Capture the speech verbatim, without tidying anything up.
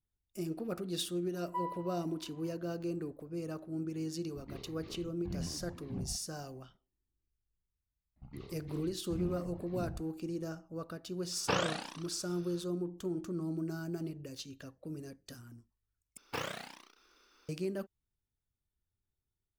Enkuba tugisuubira okubaamu kibuyaga agenda okubeera ku mbiro eziri wakati wa kilomita ssatu buli ssaawa. Eggulu lisuubirwa okubwatuukirira wakati w'essaawa musanvu ez'omu ttuntu n'omunaana n'eddakiika kkumi na ttaano. Egenda